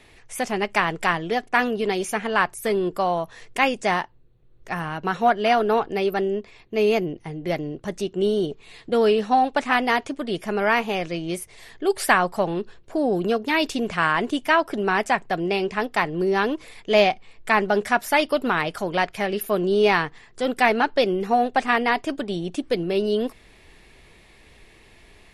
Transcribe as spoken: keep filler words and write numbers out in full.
สถานการณ์การเลือกตั้งอยู่ในสหรัฐซึ่งก็ใกล้จะอ่ามาฮอดแล้วเนาะในวันในเดือนพฤศจิกายนนี้โดยรองประธานาธิบดีคามาลาแฮริสลูกสาวของผู้ยกย้ายถิ่นฐานที่ก้าวขึ้นมาจากตำแหน่งทั้งการเมืองและการบังคับใช้กฎหมายของรัฐแคลิฟอร์เนียจนกลายมาเป็นรองประธานาธิบดีที่เป็นแม่หญิง